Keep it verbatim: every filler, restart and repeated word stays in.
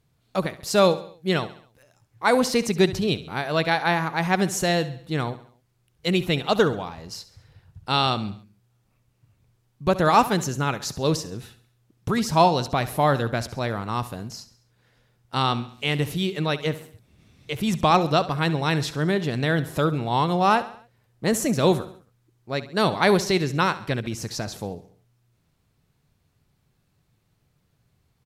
Okay, so, you know, Iowa State's a good team. I like I I haven't said, you know, anything otherwise. Um, but their offense is not explosive. Breece Hall is by far their best player on offense. Um, and if he and like if if he's bottled up behind the line of scrimmage and they're in third and long a lot, man, this thing's over. Like, no, Iowa State is not going to be successful